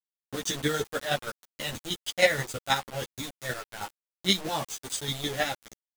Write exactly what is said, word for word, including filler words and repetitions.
which endureth forever. And he cares about what you care about. He wants to see you happy.